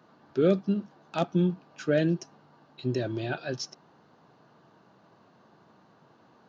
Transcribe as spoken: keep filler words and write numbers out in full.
Burton upon Trent in der mehr als